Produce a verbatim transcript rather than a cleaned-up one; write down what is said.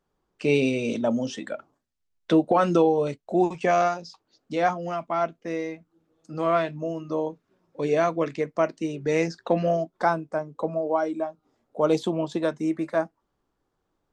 que la música. Tú cuando escuchas, llegas a una parte nueva del mundo o llegas a cualquier parte y ves cómo cantan, cómo bailan, cuál es su música típica,